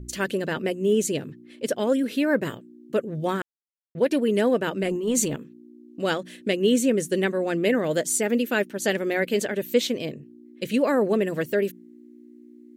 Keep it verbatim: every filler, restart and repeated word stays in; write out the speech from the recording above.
talking about magnesium. It's all you hear about. But why? What do we know about magnesium? Well, magnesium is the number one mineral that seventy-five percent of Americans are deficient in. If you are a woman over thirty...